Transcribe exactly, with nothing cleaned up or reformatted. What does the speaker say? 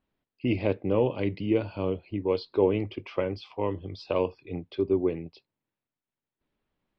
He had no idea how he was going to transform himself into the wind.